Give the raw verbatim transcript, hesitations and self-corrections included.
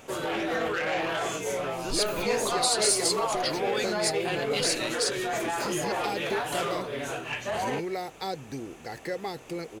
This book consists of drawings and essays.